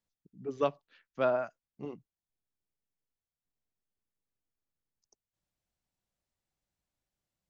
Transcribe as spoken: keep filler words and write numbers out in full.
بالظبط. ف مم.